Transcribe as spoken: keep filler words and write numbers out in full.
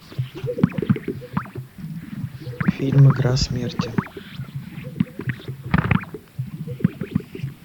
фильм игра смерти